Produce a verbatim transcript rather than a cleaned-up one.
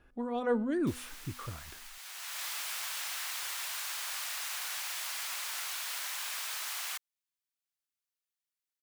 "We're on a roof," he cried.